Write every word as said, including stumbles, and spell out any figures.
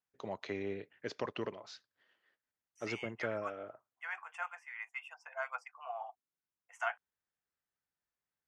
como que es por turnos. Haz de Sí, yo había,